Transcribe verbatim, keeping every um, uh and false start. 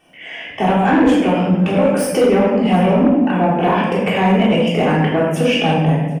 Darauf angesprochen druckste Jochen herum, aber brachte keine echte Antwort zustande.